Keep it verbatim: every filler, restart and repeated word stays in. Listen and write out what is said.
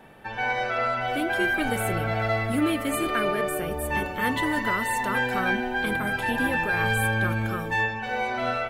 Thank you for listening. You may visit our websites at angela goss dot com and arcadia brass dot com.